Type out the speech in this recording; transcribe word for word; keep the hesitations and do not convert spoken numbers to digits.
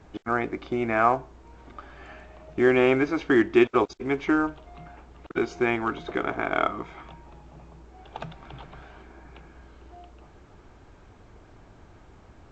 Generate the key now. Your name, this is for your digital signature. For this thing, we're just going to have